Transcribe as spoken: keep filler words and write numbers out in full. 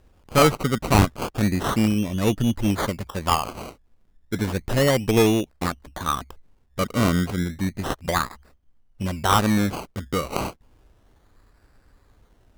Close to the top can be seen an open piece of the crevasse. It is a pale blue at the top, but ends in the deepest black, in a bottomless abyss.